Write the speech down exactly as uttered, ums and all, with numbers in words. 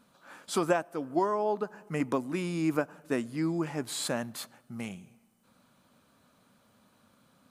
so that the world may believe that you have sent me.